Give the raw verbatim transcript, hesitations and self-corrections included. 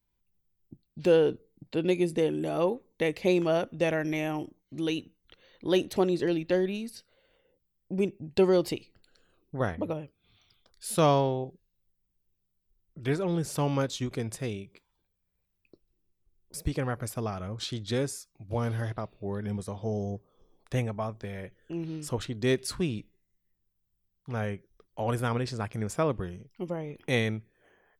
the the niggas that know that came up that are now late late twenties, early thirties, we the real tea. Right. But go ahead. So there's only so much you can take. Speaking of rapper Salado, she just won her hip hop award and it was a whole thing about that. Mm-hmm. So she did tweet like all these nominations I can't even celebrate. Right. And